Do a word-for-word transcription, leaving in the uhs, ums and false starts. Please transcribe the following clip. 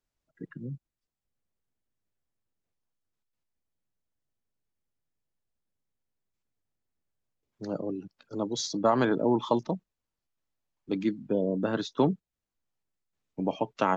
فكرة. هقول لك انا، بص بعمل الاول خلطه. بجيب آه، بهرس توم، وبحط